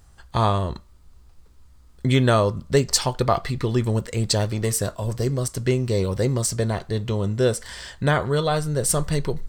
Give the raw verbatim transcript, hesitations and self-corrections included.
Um, you know, they talked about people leaving with H I V. They said, oh, they must have been gay, or they must have been out there doing this, not realizing that some people